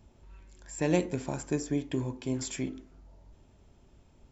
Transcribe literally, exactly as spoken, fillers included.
Select The fastest Way to Hokien Street